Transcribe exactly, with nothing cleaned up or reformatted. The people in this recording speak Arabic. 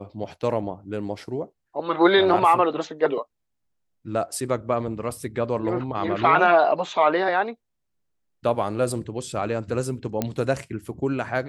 محترمه للمشروع. هم بيقولوا لي ان يعني هم عارف عملوا دراسه جدوى. لا سيبك بقى من دراسه الجدوى اللي هم ينفع عملوها. انا ابص عليها يعني؟ طبعا لازم تبص عليها، انت لازم تبقى متدخل في كل حاجه